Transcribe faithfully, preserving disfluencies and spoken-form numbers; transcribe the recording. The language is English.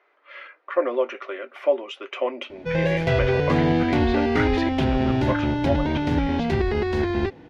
Chronologically, it follows the Taunton period metalworking phase and precedes the Burton Wallington phase.